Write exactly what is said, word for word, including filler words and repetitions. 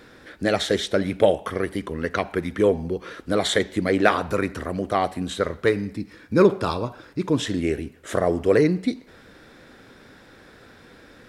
Nella sesta gli ipocriti con le cappe di piombo, nella settima i ladri tramutati in serpenti, nell'ottava i consiglieri fraudolenti